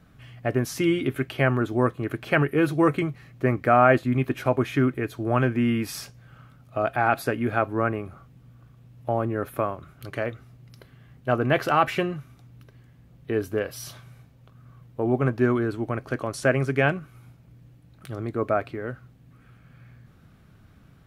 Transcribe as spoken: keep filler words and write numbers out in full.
and then see if your camera is working. If your camera is working, then guys, you need to troubleshoot. It's one of these uh, apps that you have running on your phone, okay? Now the next option is this. What we're going to do is we're going to click on settings again. Now, let me go back here.